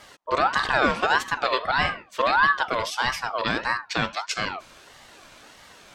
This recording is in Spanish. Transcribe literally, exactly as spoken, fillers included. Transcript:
Durante la grabación de esta película, finalmente apareció esa mirada tan extraña.